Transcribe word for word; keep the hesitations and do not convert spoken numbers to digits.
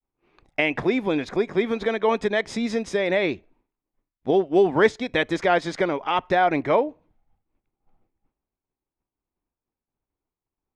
And Cleveland is Cle- Cleveland's going to go into next season saying, hey, we'll we'll risk it that this guy's just going to opt out and go?